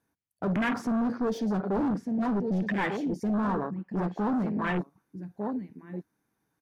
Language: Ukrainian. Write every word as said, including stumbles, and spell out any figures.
Однак самих лише законів становить найкраще, це мало. Закони мають закони мають